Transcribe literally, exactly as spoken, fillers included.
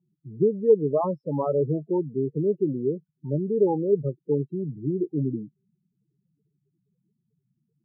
दिव्य विवाह समारोह को देखने के लिए मंदिरों में भक्तों की भीड़ उमड़ी।